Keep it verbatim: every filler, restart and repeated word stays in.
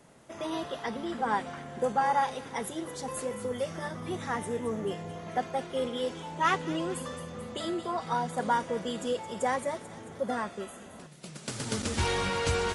हैं कि अगली बार दोबारा एक अजीम शख्सियत को लेकर फिर हाजिर होंगे। तब तक के लिए फैक्ट न्यूज़ टीम को और सबा को दीजिए इजाज़त। खुदा हाफिज़।